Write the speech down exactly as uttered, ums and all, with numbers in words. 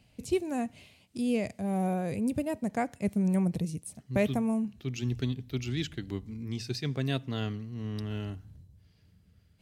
негативно, и э, непонятно, как это на нем отразится. Ну, Поэтому... Тут, тут, же не, тут же, видишь, как бы не совсем понятно... Э,